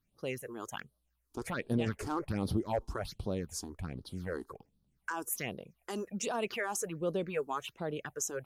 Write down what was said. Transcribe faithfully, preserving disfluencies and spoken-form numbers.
plays in real time. That's right. And yeah. in the countdowns, we all press play at the same time. It's very cool. Outstanding. And out of curiosity, will there be a watch party episode